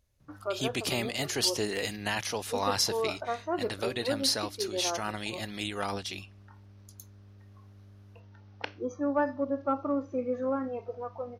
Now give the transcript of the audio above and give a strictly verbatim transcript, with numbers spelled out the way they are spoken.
He became interested in natural philosophy and devoted himself to astronomy and meteorology.